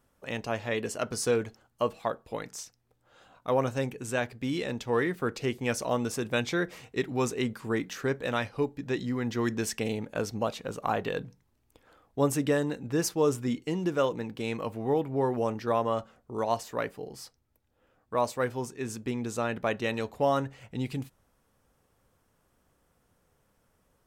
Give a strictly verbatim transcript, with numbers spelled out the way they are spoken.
anti-hiatus episode of Heart Points. I want to thank Zach B. and Tori for taking us on this adventure. It was a great trip, and I hope that you enjoyed this game as much as I did. Once again, this was the in-development game of World War One drama Ross Rifles. Ross Rifles is being designed by Daniel Kwan, and you can